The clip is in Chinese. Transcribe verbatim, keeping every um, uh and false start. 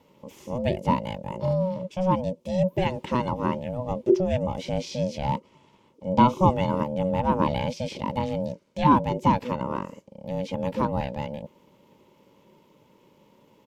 伏笔在那边的。就说你第一遍看的话，你如果不注意某些细节，你到后面的话你就没办法联系起来。但是你第二遍再看的话，因为前面看过一遍，你